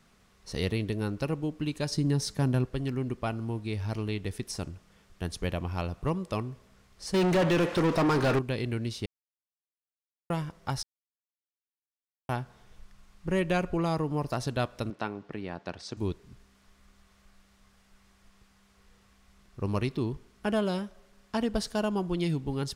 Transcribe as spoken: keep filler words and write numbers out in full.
Seiring dengan terpublikasinya skandal penyelundupan moge Harley Davidson dan sepeda mahal Brompton, sehingga Direktur Utama Garuda Indonesia beredar pula rumor tak sedap tentang pria tersebut. Rumor itu adalah Ade Baskara mempunyai hubungan